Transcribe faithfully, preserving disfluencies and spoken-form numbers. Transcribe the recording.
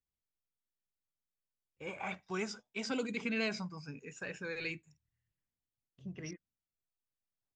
Eh, ah, es por eso, eso es lo que te genera eso, entonces, esa, ese deleite. Qué increíble.